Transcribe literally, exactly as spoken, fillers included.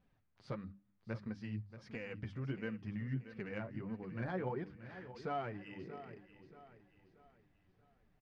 som, hvad skal man sige, skal beslutte, hvem de nye skal være i ungerådet. Men her i år et, så... Øh,